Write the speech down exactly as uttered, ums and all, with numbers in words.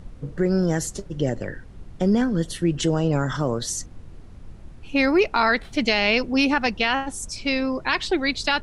bringing us together. And now let's rejoin our hosts. Here we are today. We have a guest who actually reached out